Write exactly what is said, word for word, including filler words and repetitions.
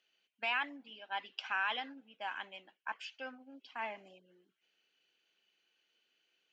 werden die Radikalen wieder an den Abstimmungen teilnehmen.